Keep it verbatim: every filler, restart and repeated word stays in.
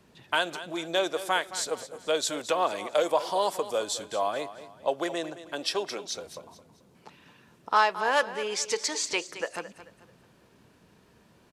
And we know the facts of those who are dying. Over half of those who die are women and children so far. I've heard the statistic that...